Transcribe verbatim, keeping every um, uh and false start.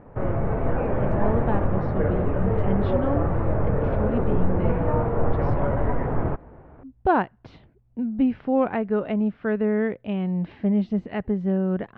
It's all about also being intentional and truly being there to serve. But before I go any further and finish this episode,